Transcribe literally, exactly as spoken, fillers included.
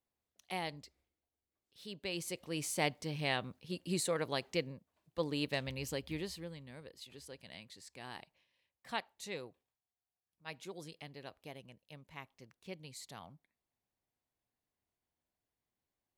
and he basically said to him, he, he sort of like didn't believe him. And he's like, you're just really nervous. You're just like an anxious guy. Cut to, my Julesy ended up getting an impacted kidney stone.